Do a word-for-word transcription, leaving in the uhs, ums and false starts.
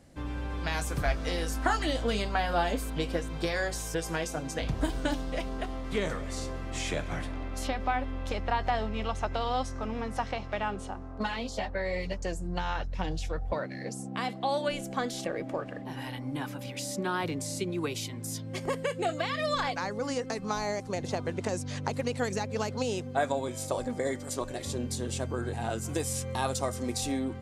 Mass Effect is permanently in my life because Garrus is my son's name. Garrus. Shepard. Shepard, que trata de unirlos a todos con un mensaje de esperanza. My Shepard does not punch reporters. I've always punched a reporter. I've had enough of your snide insinuations. No matter what! I really admire Commander Shepard because I could make her exactly like me. I've always felt like a very personal connection to Shepard as this avatar for me too.